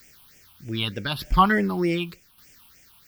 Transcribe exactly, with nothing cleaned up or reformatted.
We had the best punter in the league.